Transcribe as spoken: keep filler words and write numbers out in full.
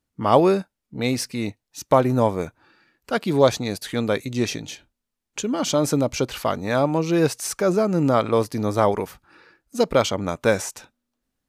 Mały, miejski, spalinowy. Taki właśnie jest Hyundai i dziesięć. Czy ma szansę na przetrwanie, a może jest skazany na los dinozaurów? Zapraszam na test.